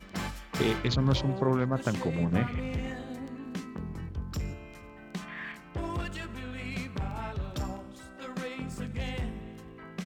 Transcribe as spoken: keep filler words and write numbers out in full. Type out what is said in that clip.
Eh, eso no es un problema tan común, ¿eh?